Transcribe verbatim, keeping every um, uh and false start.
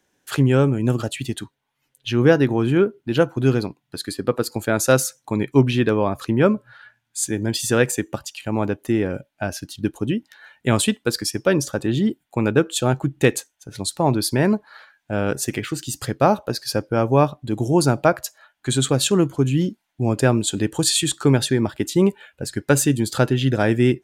freemium, une offre gratuite et tout. J'ai ouvert des gros yeux, déjà pour deux raisons. Parce que c'est pas parce qu'on fait un SaaS qu'on est obligé d'avoir un freemium, c'est, même si c'est vrai que c'est particulièrement adapté euh, à ce type de produit. Et ensuite, parce que c'est pas une stratégie qu'on adopte sur un coup de tête. Ça se lance pas en deux semaines. Euh, c'est quelque chose qui se prépare parce que ça peut avoir de gros impacts, que ce soit sur le produit ou en termes sur des processus commerciaux et marketing, parce que passer d'une stratégie drivée